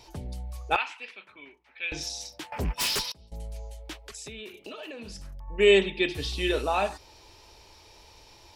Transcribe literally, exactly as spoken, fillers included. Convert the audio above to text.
That's difficult because, see, Nottingham's really good for student life.